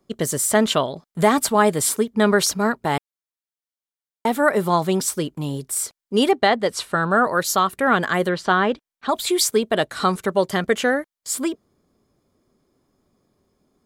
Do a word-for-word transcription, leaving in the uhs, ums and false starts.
Sleep is essential. That's why the Sleep Number Smart Bed. Ever-evolving sleep needs. Need a bed that's firmer or softer on either side? Helps you sleep at a comfortable temperature? Sleep